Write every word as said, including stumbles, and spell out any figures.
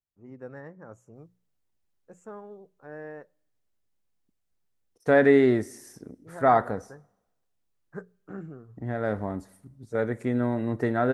vida, né? Assim. São é, Séries irrelevantes, fracas, né? irrelevantes. Série que não, não tem nada